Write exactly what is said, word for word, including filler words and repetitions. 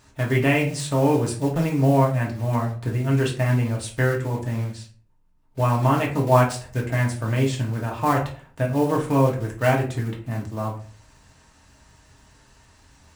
Every day his soul was opening more and more to the understanding of spiritual things, while Monica watched the transformation with a heart that overflowed with gratitude and love.